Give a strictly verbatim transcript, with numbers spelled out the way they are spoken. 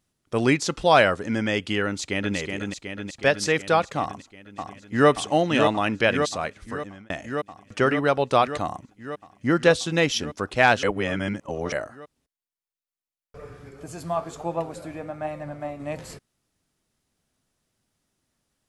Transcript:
the lead supplier of M M A gear in Scandinavia. Bet Safe dot com, Europe's only online betting site for M M A. Dirty Rebel dot com, your destination for casual women or air. This is Marcus Korba with Studio M M A and M M A Net.